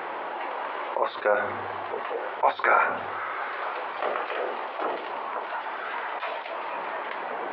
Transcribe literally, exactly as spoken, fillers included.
Oscar. Oscar.